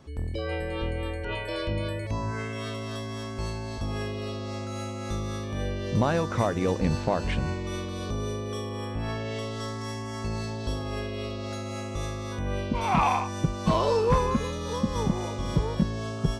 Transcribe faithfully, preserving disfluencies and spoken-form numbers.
Myocardial infarction.